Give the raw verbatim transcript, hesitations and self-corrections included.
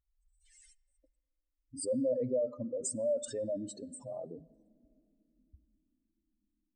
Sonderegger kommt als neuer Trainer nicht in Frage.